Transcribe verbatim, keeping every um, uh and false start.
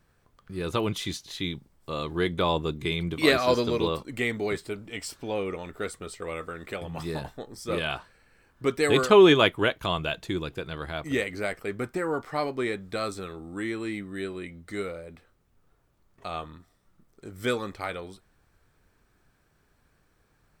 Yeah, is that when she she uh, rigged all the game devices? Yeah, all the to little blow? Game Boys to explode on Christmas or whatever and kill them all. Yeah, so, yeah. But there they were, totally like retconned that too, like that never happened. Yeah, exactly. But there were probably a dozen really, really good um, villain titles.